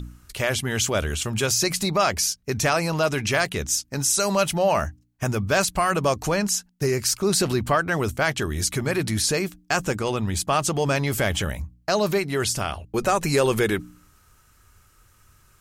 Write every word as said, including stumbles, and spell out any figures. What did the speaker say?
Cashmere sweaters from just sixty bucks, Italian leather jackets, and so much more. And the best part about Quince, they exclusively partner with factories committed to safe, ethical, and responsible manufacturing. Elevate your style without the elevated...